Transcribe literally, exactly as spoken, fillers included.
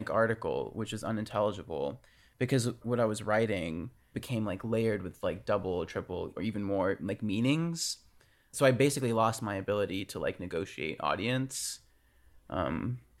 article, which is unintelligible because what I was writing became like layered with like double, triple, or even more like meanings. So I basically lost my ability to like negotiate audience. Um,